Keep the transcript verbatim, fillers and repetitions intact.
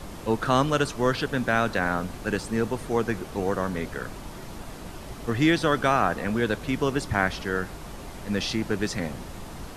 O come, let us worship and bow down. Let us kneel before the Lord our Maker. For he is our God, and we are the people of his pasture and the sheep of his hand.